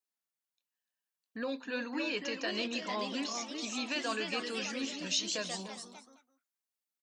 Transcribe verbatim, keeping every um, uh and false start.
L'oncle Louis était un émigrant russe qui vivait dans le ghetto juif de Chicago.